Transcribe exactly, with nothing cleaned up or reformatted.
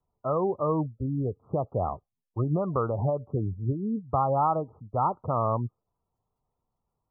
O O B at checkout. Remember to head to z biotics dot com